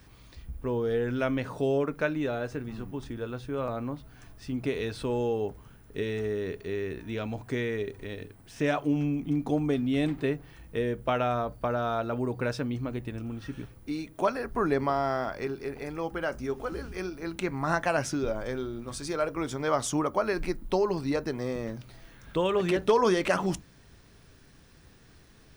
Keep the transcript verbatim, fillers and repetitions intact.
proveer la mejor calidad de servicio posible a los ciudadanos sin que eso, eh, eh, digamos que eh, sea un inconveniente eh, para, para la burocracia misma que tiene el municipio. ¿Y cuál es el problema el, el, en lo operativo? ¿Cuál es el, el, el que más acarasuda? El, no sé si es la recolección de basura. ¿Cuál es el que todos los días tenés? Todos los días. Todos los días hay que ajustar.